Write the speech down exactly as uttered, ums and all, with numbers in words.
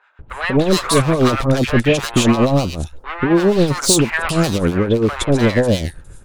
The monster hung upon a projection in the lava. We were really included cavern where there was plenty of air.